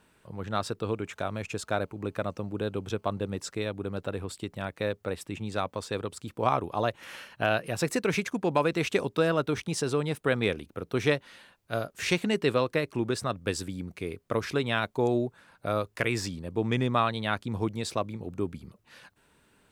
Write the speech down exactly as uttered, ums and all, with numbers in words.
Možná se toho dočkáme, že Česká republika na tom bude dobře pandemicky a budeme tady hostit nějaké prestižní zápasy evropských pohárů. Ale já se chci trošičku pobavit ještě o té letošní sezóně v Premier League, protože všechny ty velké kluby snad bez výjimky prošly nějakou krizí nebo minimálně nějakým hodně slabým obdobím.